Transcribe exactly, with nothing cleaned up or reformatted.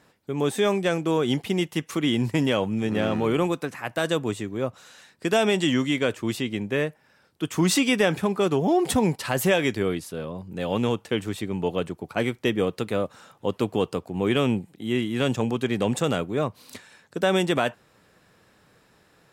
뭐 수영장도 인피니티 풀이 있느냐 없느냐 음. 뭐 이런 것들 다 따져보시고요. 그다음에 이제 육 위가 조식인데 또 조식에 대한 평가도 엄청 자세하게 되어 있어요. 네, 어느 호텔 조식은 뭐가 좋고 가격 대비 어떻게 어떻고 어떻고 뭐 이런 이런 정보들이 넘쳐나고요. 그다음에 이제 맛